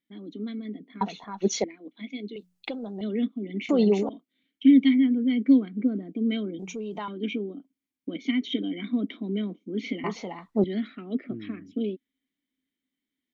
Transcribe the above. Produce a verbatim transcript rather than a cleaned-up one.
来我就慢慢的它把它扶起来，我发现就根本没有任何人注意我，就是大家都在各玩各的，都没有人注意到，就是我我下去了，然后头没有扶起来，扶起来，我觉得好可怕，嗯、所以